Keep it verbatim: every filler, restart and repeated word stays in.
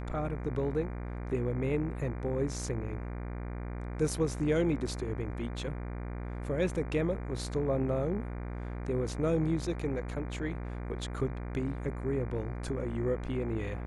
part of the building, there were men and boys singing. This was the only disturbing feature, for as the gamut was still unknown, there was no music in the country which could be agreeable to a European ear.